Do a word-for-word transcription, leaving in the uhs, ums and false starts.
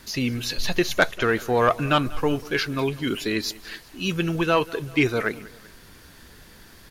seems satisfactory for non-professional uses, even without dithering.